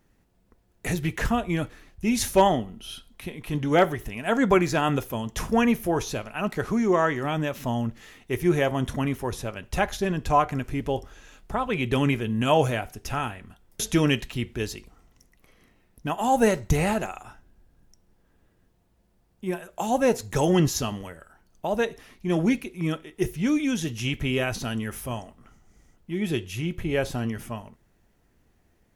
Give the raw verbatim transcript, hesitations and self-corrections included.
has become, you know, these phones can, can do everything. And everybody's on the phone twenty-four seven. I don't care who you are, you're on that phone if you have one twenty-four seven. Texting and talking to people, probably you don't even know half the time. Just doing it to keep busy. Now, all that data, you know, all that's going somewhere. All that, you know, we, you know, if you use a G P S on your phone, you use a G P S on your phone,